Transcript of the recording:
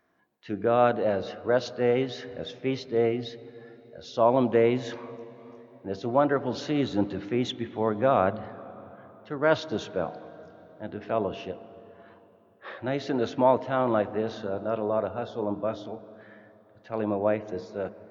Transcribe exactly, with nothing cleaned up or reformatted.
to God as rest days, as feast days, as solemn days. And it's a wonderful season to feast before God, to rest a spell, and to fellowship. Nice in a small town like this, uh, not a lot of hustle and bustle. I was telling my wife this uh,